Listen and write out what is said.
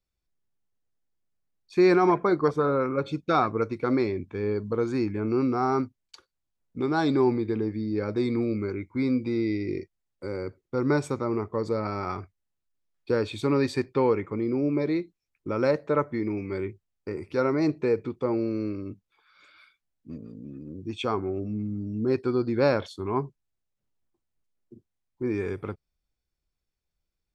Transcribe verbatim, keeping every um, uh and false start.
Sì, no, ma poi questa, la città praticamente, Brasilia, non ha, non ha i nomi delle vie, ha dei numeri, quindi eh, per me è stata una cosa, cioè ci sono dei settori con i numeri, la lettera più i numeri, e chiaramente è tutta un, mm, diciamo, un metodo diverso, no? Quindi è